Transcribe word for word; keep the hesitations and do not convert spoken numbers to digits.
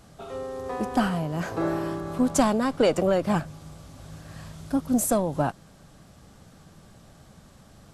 ตายแล้วพูดจาน่าเกลียดจังเลยค่ะก็คุณโศกอะ